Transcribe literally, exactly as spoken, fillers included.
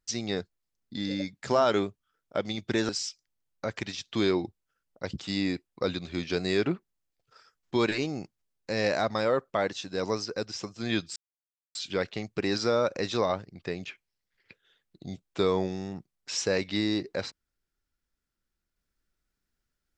Zinha. E, claro, a minha empresa, acredito eu, aqui ali no Rio de Janeiro, porém, é, a maior parte delas é dos Estados Unidos, já que a empresa é de lá, entende? Então, segue essa.